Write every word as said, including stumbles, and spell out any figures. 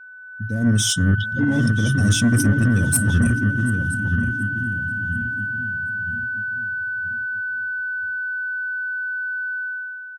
ده مش ده المنطق اللي احنا عايشين بيه في الدنيا اصلا.